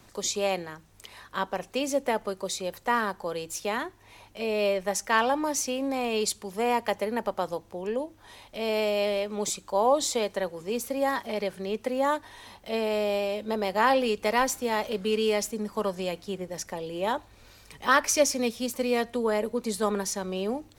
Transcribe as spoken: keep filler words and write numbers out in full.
είκοσι ένα. Απαρτίζεται από είκοσι επτά κορίτσια. Ε, δασκάλα μας είναι η σπουδαία Κατερίνα Παπαδοπούλου, ε, μουσικός, ε, τραγουδίστρια, ερευνήτρια, ε, με μεγάλη τεράστια εμπειρία στην χοροδιακή διδασκαλία, άξια συνεχίστρια του έργου της Δόμνας Σαμίου.